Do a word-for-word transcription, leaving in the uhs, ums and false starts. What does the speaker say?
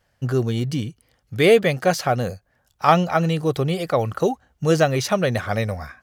गोमोयो दि बे बेंकआ सानो आं आंनि गथ'नि एकाउन्टखौ मोजाङै सामलायनो हानाय नङा।